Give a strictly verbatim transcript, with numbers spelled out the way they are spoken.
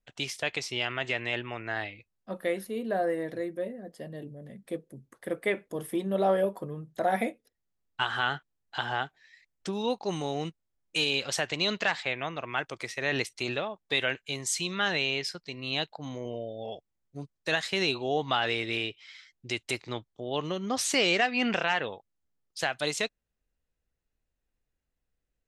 artista que se llama Janelle Monáe. Ok, sí, la de Rey B, allá en el Monet, que pu- creo que por fin no la veo con un traje. Ajá, ajá. Tuvo como un, eh, o sea, tenía un traje, ¿no? Normal, porque ese era el estilo, pero al- encima de eso tenía como un traje de goma, de, de, de tecnoporno, no sé, era bien raro. O sea, parecía